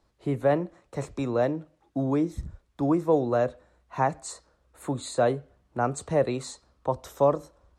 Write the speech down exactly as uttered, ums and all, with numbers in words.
Hufen, cellbilen, ŵydd, dwy fowler, het, phwysau, nant peris, bodffordd,